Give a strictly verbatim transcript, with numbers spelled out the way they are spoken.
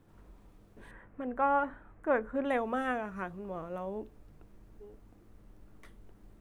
มันก็เกิดขึ้นเร็วมากอะค่ะคุณหมอแล้ว